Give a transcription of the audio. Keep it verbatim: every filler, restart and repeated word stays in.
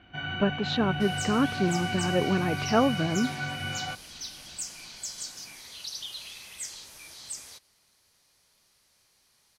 But the shopheads got to know about it when I tell them.